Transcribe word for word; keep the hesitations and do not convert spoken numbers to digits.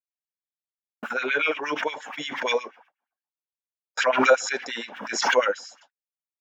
A little group of people from the city dispersed.